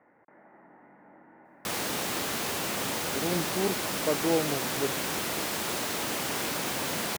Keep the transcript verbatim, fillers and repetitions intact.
Рум-тур по дому.